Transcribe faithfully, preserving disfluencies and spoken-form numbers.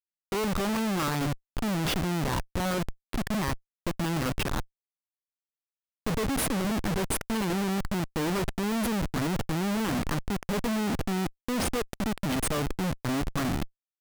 We're going on mentioning that love to connect with my nurture. The biggest event of its time in the country was news in twenty twenty-one after COVID nineteen forced it to be cancelled in twenty twenty.